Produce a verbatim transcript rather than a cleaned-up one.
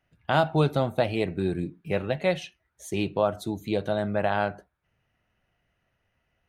Ápoltan fehérbőrű, érdekes, szép arcú fiatalember állt.